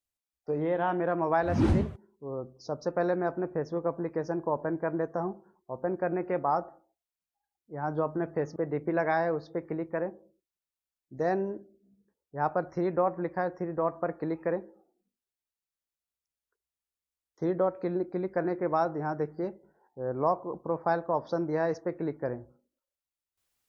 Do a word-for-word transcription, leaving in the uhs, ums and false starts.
तो ये रहा मेरा मोबाइल स्क्रीन। तो सबसे पहले मैं अपने फेसबुक एप्लीकेशन को ओपन कर लेता हूँ। ओपन करने के बाद यहाँ जो अपने फेस पे डीपी लगाया है उस पर क्लिक करें। देन यहाँ पर थ्री डॉट लिखा है, थ्री डॉट पर क्लिक करें। थ्री डॉट क्लिक क्लिक करने के बाद यहाँ देखिए लॉक प्रोफाइल का ऑप्शन दिया है, इस पर क्लिक करें।